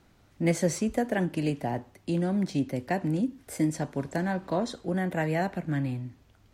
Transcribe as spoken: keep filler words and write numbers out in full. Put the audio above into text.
Necessita tranquil·litat i no em gite cap nit sense portar en el cos una enrabiada permanent.